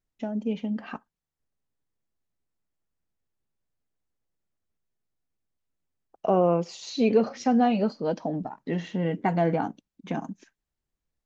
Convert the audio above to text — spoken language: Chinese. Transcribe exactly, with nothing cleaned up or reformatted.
张健身卡。呃，是一个相当于一个合同吧，就是大概两年这样子。